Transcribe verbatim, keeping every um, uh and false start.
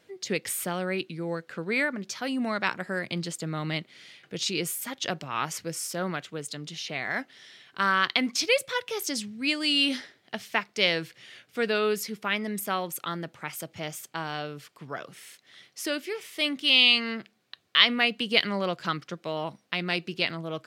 to accelerate your career. I'm going to tell you more about her in just a moment, but she is such a boss with so much wisdom to share. Uh, and today's podcast is really effective for those who find themselves on the precipice of growth. So if you're thinking, I might be getting a little comfortable, I might be getting a little